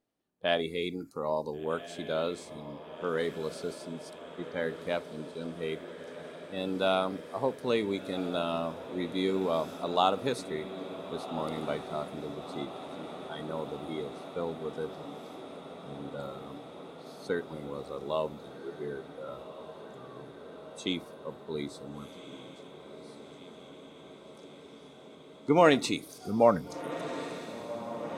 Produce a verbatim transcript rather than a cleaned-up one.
Patty Hayden for all the work she does, and her able assistants, retired Captain Jim Hayden. And um, hopefully we can uh, review uh, a lot of history this morning by talking to the chief. I know that he is filled with it, and, and uh, certainly was a loved and revered uh, chief of police in Winthrop. Good morning, Chief. Good morning.